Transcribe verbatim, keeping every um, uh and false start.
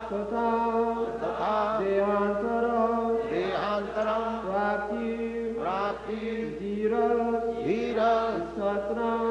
तथा तथा देहांतरम देहांतरम प्राप्ति प्राप्ति धीर धीर सत्र